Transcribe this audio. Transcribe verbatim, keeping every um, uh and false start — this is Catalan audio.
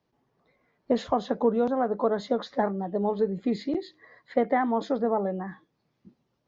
És força curiosa la decoració externa de molts edificis, feta amb ossos de balena.